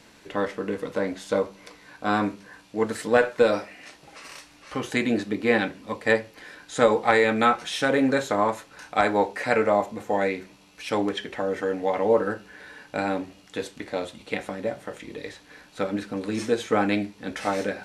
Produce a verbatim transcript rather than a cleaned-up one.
guitars for different things. So um, we'll just let the proceedings begin, okay? So I am not shutting this off. I will cut it off before I show which guitars are in what order, um, just because you can't find out for a few days. So I'm just going to leave this running and try to